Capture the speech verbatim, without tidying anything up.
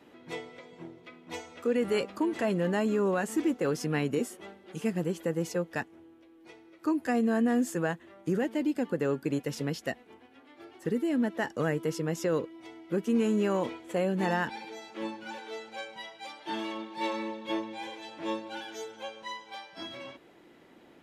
これで今回の内容はすべておしまいです。いかがでしたでしょうか。今回のアナウンスは岩田理香子でお送りいたしました。それではまたお会いいたしましょう。ごきげんよう。さようなら。